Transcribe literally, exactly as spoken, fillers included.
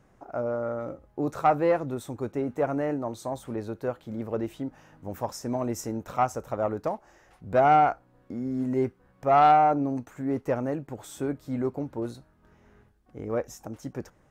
euh, au travers de son côté éternel, dans le sens où les auteurs qui livrent des films vont forcément laisser une trace à travers le temps, bah, il n'est pas non plus éternel pour ceux qui le composent. Et ouais, c'est un petit peu triste.